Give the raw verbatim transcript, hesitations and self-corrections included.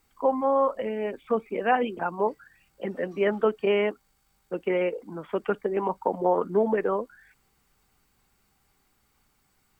como eh, sociedad, digamos, entendiendo que lo que nosotros tenemos como número